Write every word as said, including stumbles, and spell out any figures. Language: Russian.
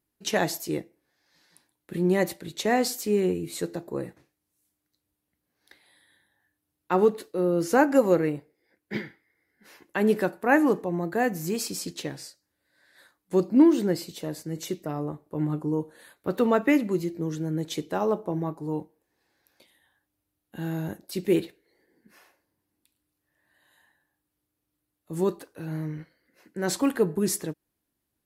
Причастие. Принять причастие и все такое. А вот э, заговоры, они, как правило, помогают здесь и сейчас. Вот нужно сейчас, начитала, помогло. Потом опять будет нужно, начитала, помогло. Э, теперь, вот э, насколько быстро